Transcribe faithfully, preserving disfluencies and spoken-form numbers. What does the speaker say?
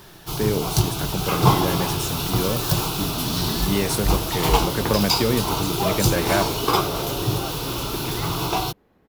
pero sí está comprometida en ese sentido y, y eso es lo que, lo que prometió y entonces lo tiene que entregar.